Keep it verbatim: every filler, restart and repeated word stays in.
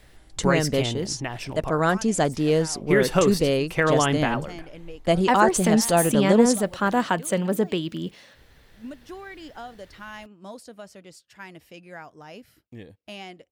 too Bryce ambitious, that Ferrante's ideas were Here's host, too big Caroline just then, Ballard. That he Ever ought to have started Sienna a little... Zapata Hudson was a baby. Majority of the time, most of us are just trying to figure out life. Yeah. And